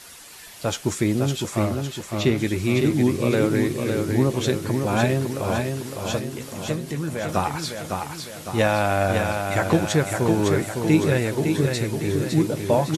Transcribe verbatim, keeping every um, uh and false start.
der skulle findes, der skulle findes og tjekke det hele ud og lave det hundrede procent compliant, og så det vil være rart, rart. Jeg er god til at få idéer, jeg er god til at tænke ud af boksen.